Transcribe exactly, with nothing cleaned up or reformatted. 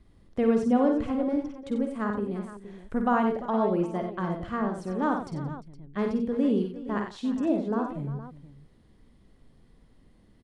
There was no impediment to his happiness, provided always that Ida Palliser loved him, and he believed that she did love him.